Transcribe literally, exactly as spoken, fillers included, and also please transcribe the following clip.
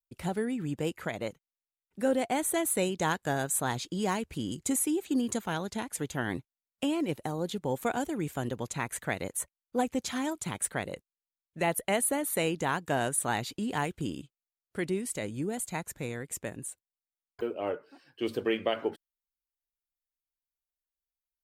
recovery rebate credit. Go to ssa.gov slash EIP to see if you need to file a tax return and if eligible for other refundable tax credits, like the child tax credit. That's ssa.gov slash EIP. Produced at U S taxpayer expense. Or just to bring back up